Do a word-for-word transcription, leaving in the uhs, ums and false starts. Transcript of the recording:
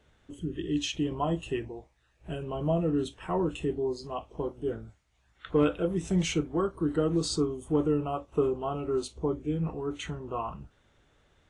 through the H D M I cable, and my monitor's power cable is not plugged in. But everything should work regardless of whether or not the monitor is plugged in or turned on.